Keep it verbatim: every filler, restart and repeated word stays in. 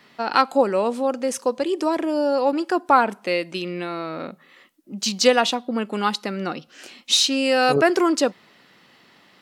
acolo vor descoperi doar o mică parte din Gigel așa cum îl cunoaștem noi. Și pentru început